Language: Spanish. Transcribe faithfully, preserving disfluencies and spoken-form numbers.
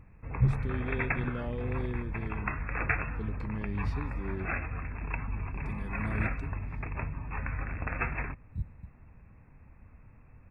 estoy de, del lado de, de, de lo que me dices, de, de tener un hábito.